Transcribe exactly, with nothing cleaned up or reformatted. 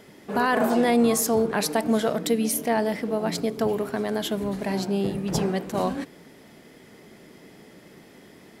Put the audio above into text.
Barwne, nie są aż tak może oczywiste, ale chyba właśnie to uruchamia naszą wyobraźnię i widzimy to